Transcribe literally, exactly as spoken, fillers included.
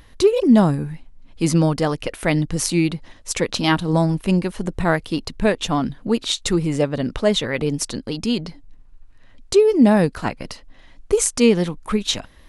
"Do you know," his more delicate friend pursued, stretching out a long finger for the parakeet to perch on, which, to his evident pleasure, it instantly did. "Do you know, Claggett, this dear little creature